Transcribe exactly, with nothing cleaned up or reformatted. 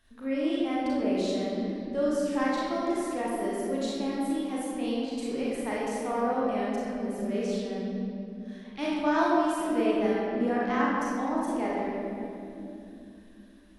Gray and duration, those tragical distresses which fancy has feigned to excite sorrow and commiseration. And while we survey them, we are apt altogether